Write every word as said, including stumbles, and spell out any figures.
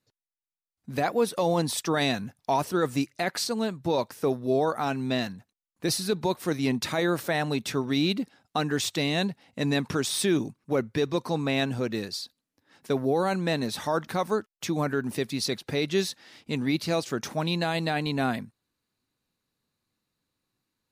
That was Owen Strachan, author of the excellent book, The War on Men. This is a book for the entire family to read, understand, and then pursue what biblical manhood is. The War on Men is hardcover, two hundred fifty-six pages, and retails for twenty-nine ninety-nine.